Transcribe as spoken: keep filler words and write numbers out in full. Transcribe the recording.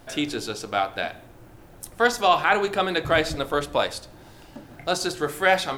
teaches us about that. First of all, how do we come into Christ in the first place? Let's just refresh. I'm